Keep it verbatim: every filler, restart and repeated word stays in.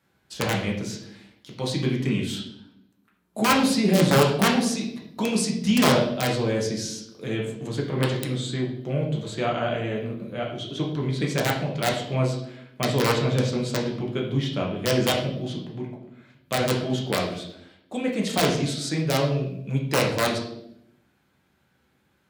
ferramentas que possibilitem isso. Como se resolve, como se, como se tira as O S? É, você promete aqui no seu ponto, você, é, é, o seu compromisso é encerrar contratos com as, com as O S na gestão de saúde pública do Estado, realizar concurso público para repor os quadros. Como é que a gente faz isso sem dar um, um intervalo